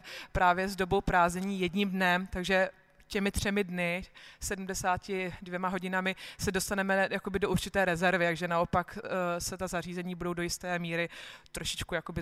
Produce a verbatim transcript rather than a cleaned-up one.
právě s dobou prázdnení jedním dnem, takže těmi třemi dny, sedmdesáti dvěma hodinami se dostaneme jakoby do určité rezervy, takže naopak se ta zařízení budou do jisté míry trošičku jakoby